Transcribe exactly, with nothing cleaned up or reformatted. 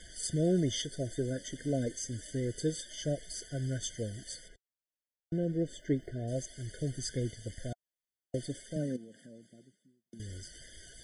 Smiley shut off electric lights in theatres, shops and restaurants. A number of streetcars and confiscated the prize of firewood held by the fusiliers.